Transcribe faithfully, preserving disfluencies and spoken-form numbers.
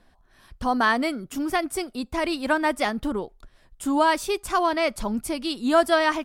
더 많은 중산층 이탈이 일어나지 않도록 주와 시 차원의 정책이 이어져야 할